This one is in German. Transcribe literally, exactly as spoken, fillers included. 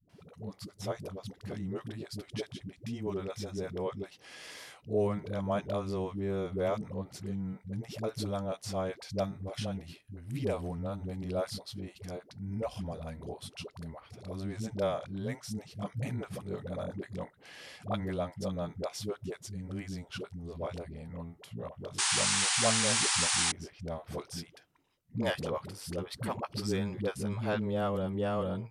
uns gezeigt hat, was mit K I möglich ist. Durch ChatGPT wurde das ja sehr deutlich. Und er meint also, wir werden uns in nicht allzu langer Zeit dann wahrscheinlich wieder wundern, wenn die Leistungsfähigkeit nochmal einen großen Schritt gemacht hat. Also wir sind da längst nicht am Ende von irgendeiner Entwicklung angelangt, sondern das wird jetzt in riesigen Schritten so weitergehen. Und ja, das ist dann eine spannende Entwicklung, die sich da vollzieht. Ja, ich glaube auch, das ist, glaube ich, kaum abzusehen, wie das im halben Jahr oder im Jahr oder